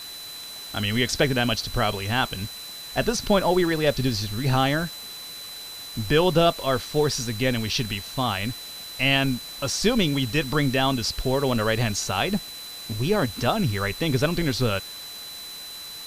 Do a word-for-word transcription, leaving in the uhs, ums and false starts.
I mean, we expected that much to probably happen. At this point, all we really have to do is just rehire, build up our forces again, and we should be fine. And assuming we did bring down this portal on the right-hand side, we are done here, I think, because I don't think there's a...